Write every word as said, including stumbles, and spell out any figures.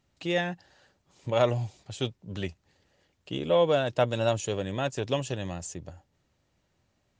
כי אמרה לו פשוט בלי. כי היא לא הייתה בן אדם שאוהב אנימציות, לא משנה מה הסיבה.